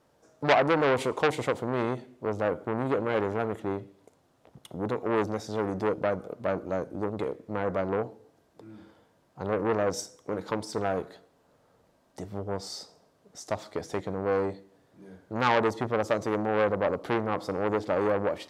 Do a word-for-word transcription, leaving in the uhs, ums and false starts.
what I remember was a culture shock for me was like when you get married Islamically, we don't always necessarily do it by, by like, you don't get married by law. Mm. And I realised when it comes to like divorce, stuff gets taken away. Yeah. Nowadays people are starting to get more worried about the prenups and all this, like, yeah, watch